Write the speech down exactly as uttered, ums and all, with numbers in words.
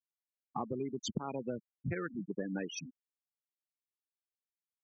I believe it's part of the heritage of our nation.